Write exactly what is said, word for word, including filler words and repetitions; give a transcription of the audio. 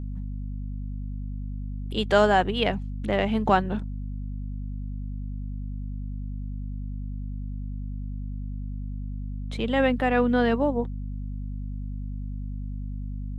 Y todavía, de vez en cuando. Sí le ven cara a uno de bobo.